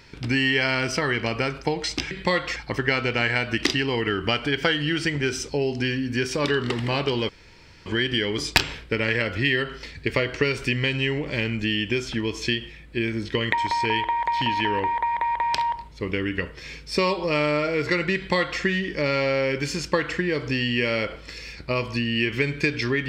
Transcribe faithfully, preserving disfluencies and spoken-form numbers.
The, uh, sorry about that, folks. Part, I forgot that I had the keyloader, but if I'm using this old, the, this other model of radios that I have here, if I press the menu and the this, you will see it is going to say key zero. So there we go. So uh, it's going to be part three. Uh, this is part three of the uh, of the vintage radio.